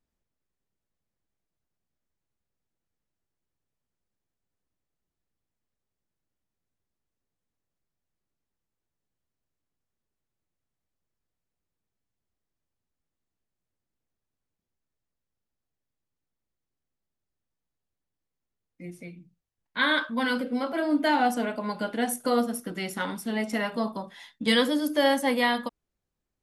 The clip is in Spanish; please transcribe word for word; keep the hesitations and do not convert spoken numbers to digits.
Sí, sí. Ah, bueno, que tú me preguntabas sobre como que otras cosas que utilizamos la leche de coco. Yo no sé si ustedes allá